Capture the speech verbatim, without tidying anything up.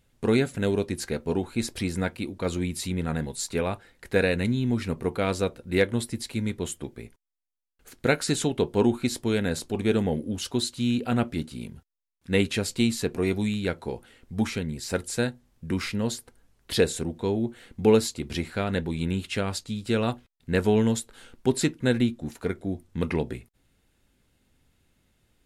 Projev neurotické poruchy s příznaky ukazujícími na nemoc těla, které není možno prokázat diagnostickými postupy. V praxi jsou to poruchy spojené s podvědomou úzkostí a napětím. Nejčastěji se projevují jako bušení srdce, dušnost, třes rukou, bolesti břicha nebo jiných částí těla, nevolnost, pocit knedlíků v krku, mdloby.